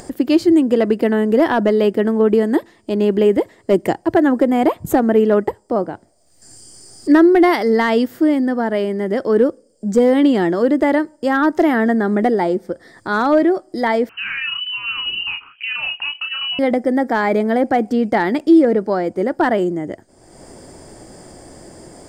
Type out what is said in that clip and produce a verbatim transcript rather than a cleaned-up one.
Notification നിങ്ങൾക്ക് ലഭിക്കണമെങ്കിൽ ആ ബെല്ലൈക്കണും കൂടി ഒന്ന് എനേബിൾ ചെയ്ത് വെക്കുക. അപ്പോൾ നമുക്ക് നേരെ സമ്മറിയിലോട്ട് പോകാം. നമ്മുടെ ലൈഫ് എന്ന് പറയുന്നത് ഒരു ജേണിയാണ്, ഒരു തരം യാത്രയാണ് നമ്മുടെ ലൈഫ്. ആ ഒരു ലൈഫ് കിടക്കുന്ന കാര്യങ്ങളെ പറ്റിയിട്ടാണ് ഈ ഒരു പോയത്തിൽ പറയുന്നത്.